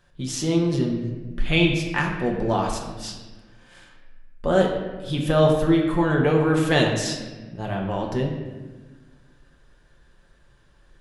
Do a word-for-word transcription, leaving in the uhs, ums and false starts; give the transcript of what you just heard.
He sings and paints apple blossoms. But he fell three-cornered over a fence that I vaulted.